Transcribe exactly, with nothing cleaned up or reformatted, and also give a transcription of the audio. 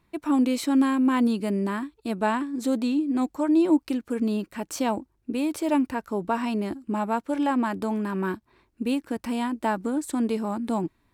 बे फाउन्डेसनआ मानिगोन ना एबा जदि नखरनि उखिलफोरनि खाथियाव बे थिरांथाखौ बाहायनो माबाफोर लामा दं नामा, बे खोथाया दाबो सन्देह' दं।